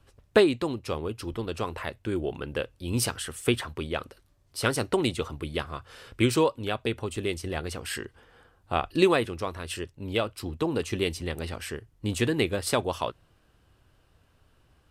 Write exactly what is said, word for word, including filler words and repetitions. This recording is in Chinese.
被动转为主动的状态对我们的影响是非常不一样的。想想动力就很不一样啊。比如说你要被迫去练琴两个小时啊，另外一种状态是你要主动的去练琴两个小时，你觉得哪个效果好？